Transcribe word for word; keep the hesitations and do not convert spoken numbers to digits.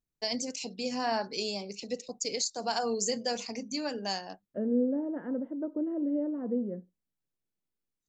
ده انت بتحبيها بايه؟ يعني بتحبي تحطي قشطة بقى وزبدة والحاجات دي ولا؟ لا لا، انا بحب اكلها اللي هي العاديه.